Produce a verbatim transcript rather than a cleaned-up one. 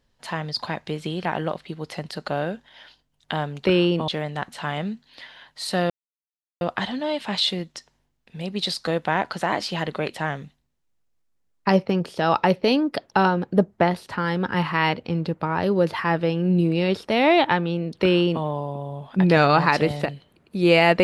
time is quite busy. Like a lot of people tend to go um during that time. So I don't know if I should maybe just go back because I actually had a great time. I think so. I think um the best time I had in Dubai was having New Year's there. I mean, they Oh, I can know how to set. imagine. Yeah,